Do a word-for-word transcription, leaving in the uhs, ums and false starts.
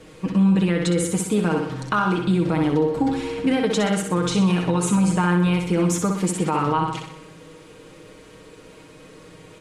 Umbria Jazz Festival, ali i u Banja Luku, gde večeras počinje osmo izdanje filmskog festivala.